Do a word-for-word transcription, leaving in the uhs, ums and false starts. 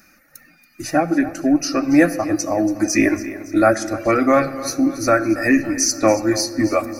Ich habe den Tod schon mehrfach ins Auge gesehen, leitete Holger zu seinen Helden-Storys über.